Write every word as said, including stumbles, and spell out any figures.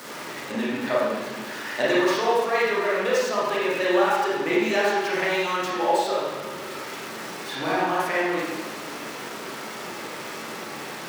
in the new covenant. And they were so afraid they were going to miss something if they left it. Maybe that's what you're hanging on to also. So, well, my family,